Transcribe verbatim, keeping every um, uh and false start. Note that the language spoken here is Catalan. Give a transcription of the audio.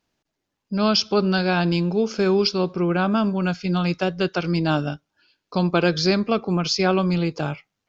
No es pot negar a ningú fer ús del programa amb una finalitat determinada, com per exemple comercial o militar.